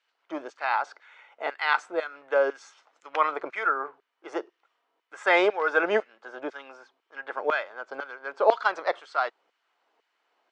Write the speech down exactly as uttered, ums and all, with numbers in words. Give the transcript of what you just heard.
do this task, and ask them, does the one on the computer, is it the same or is it a mutant? Does it do things in a different way? And that's another, there's all kinds of exercise.